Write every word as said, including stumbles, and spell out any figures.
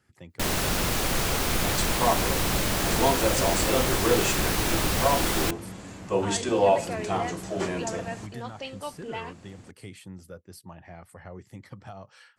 think of that's proper. As long as that's all set up, it really shouldn't be a problem. But we still oftentimes are pulled into. We did not consider the implications that this might have for how we think about